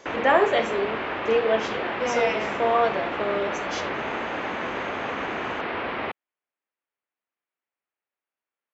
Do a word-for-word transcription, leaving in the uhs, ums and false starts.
Dance as in during worship ah, yeah, so yeah, before the whole session.